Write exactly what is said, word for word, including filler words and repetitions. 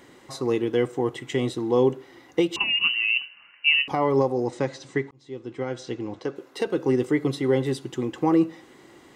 oscillator. Therefore, to change the load, H power level affects the frequency of the drive signal. Typ typically, the frequency ranges between twenty